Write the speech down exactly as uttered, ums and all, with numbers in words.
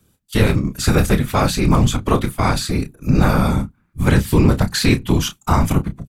και σε δεύτερη φάση ή μάλλον σε πρώτη φάση να βρεθούν μεταξύ τους άνθρωποι που